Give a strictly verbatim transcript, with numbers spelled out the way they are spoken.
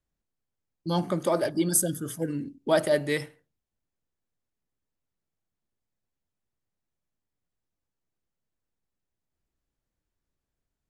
ممكن تقعد قد ايه مثلا في الفرن، وقت قد ايه؟